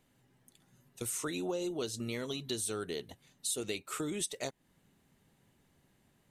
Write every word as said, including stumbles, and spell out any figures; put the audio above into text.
The freeway was nearly deserted, so they cruised everywhere.